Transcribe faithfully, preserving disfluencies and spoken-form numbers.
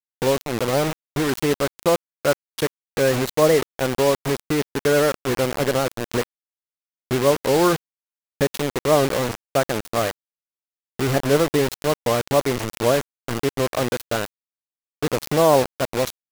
closing the man. He received a shot that checked uh, his body and brought his teeth together with an agonizing click. He rolled over, touching the ground on his back and side. He had never been struck by clubbing his wife and did not understand. With a snarl that was